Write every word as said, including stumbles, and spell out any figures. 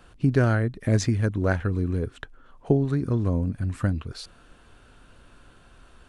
He died as he had latterly lived, wholly alone and friendless.